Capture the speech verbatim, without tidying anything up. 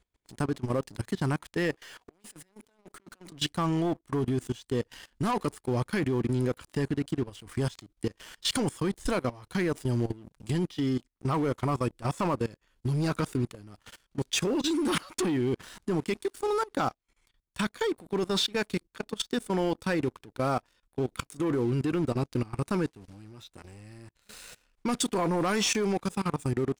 食べてもらうってだけじゃなくて、お店全体の空間と時間をプロデュースして、なおかつこう若い料理人が活躍できる場所を増やしていって、しかもそいつらが若いやつにはもう現地名古屋金沢行って朝まで飲み明かすみたいな、もう超人だなという。でも結局そのなんか高い志が結果としてその体力とかこう活動量を生んでるんだなっていうのを改めて思いましたね。まあちょっとあの来週も笠原さんいろいろ